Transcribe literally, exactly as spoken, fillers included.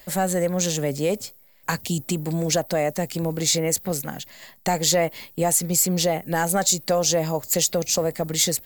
V fáze nemôžeš vedieť, aký typ muža to je, takým bližšie nespoznáš. Takže ja si myslím, že naznačiť to, že ho chceš toho človeka bližšie